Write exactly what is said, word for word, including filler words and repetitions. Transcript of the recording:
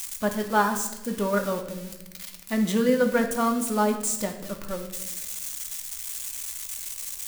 But at last the door opened, and Julie Le Breton's light step approached.